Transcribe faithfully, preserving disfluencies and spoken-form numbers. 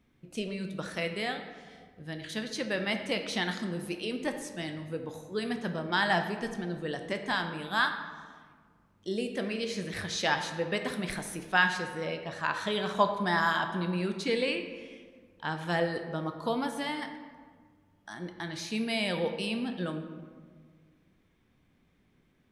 אינטימיות בחדר, ואני חושבת שבאמת כשאנחנו מביאים את עצמנו ובוחרים את הבמה להביא את עצמנו ולתת את האמירה, לי תמיד יש איזה חשש, ובטח מחשיפה שזה ככה הכי רחוק מהפנימיות שלי, אבל במקום הזה אנשים רואים,